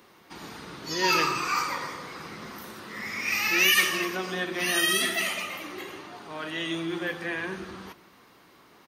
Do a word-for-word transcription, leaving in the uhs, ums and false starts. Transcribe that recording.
ये ये कुछ एकदम लेट गए हैं अभी, और ये यूं भी बैठे हैं।